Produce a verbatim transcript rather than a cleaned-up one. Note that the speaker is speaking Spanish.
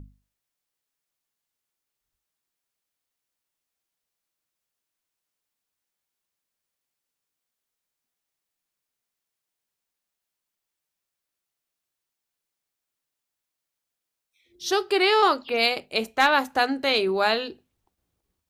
Yo creo que está bastante igual